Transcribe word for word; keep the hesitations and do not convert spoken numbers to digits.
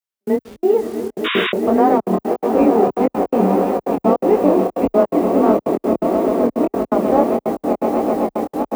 Панорама.